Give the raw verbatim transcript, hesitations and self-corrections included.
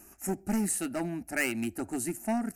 fu preso da un tremito così forte